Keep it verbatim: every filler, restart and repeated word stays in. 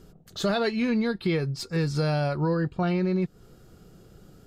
So how about you and your kids? Is uh, Rory playing any?